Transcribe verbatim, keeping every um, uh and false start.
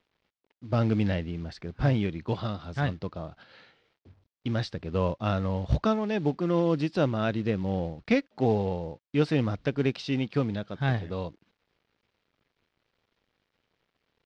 番組内で言いましたけど、パンよりご飯派さんとかはいましたけど、あの他のね、僕の実は周りでも結構、要するに全く歴史に興味なかったけど、